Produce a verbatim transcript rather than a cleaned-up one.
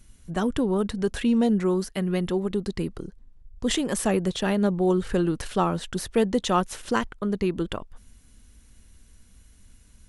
Without a word, the three men rose and went over to the table, pushing aside the china bowl filled with flowers to spread the charts flat on the tabletop.